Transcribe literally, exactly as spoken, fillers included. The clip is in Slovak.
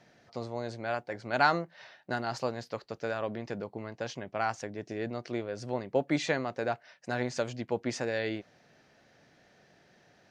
to zvonec zmerať, tak zmerám. Na následne z tohto teda robím tie dokumentačné práce, kde tie jednotlivé zvony popíšem a teda snažím sa vždy popísať aj